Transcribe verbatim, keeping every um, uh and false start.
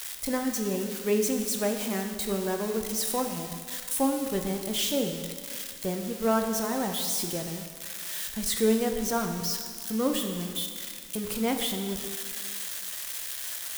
Thénardier, raising his right hand to a level with his forehead, formed with it a shade. Then he brought his eyelashes together by screwing up his arms, a motion which, in connection with